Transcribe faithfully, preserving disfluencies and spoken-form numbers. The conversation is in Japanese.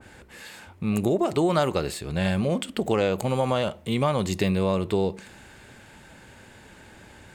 ごばどうなるかですよね。もうちょっとこれこのまま今の時点で終わると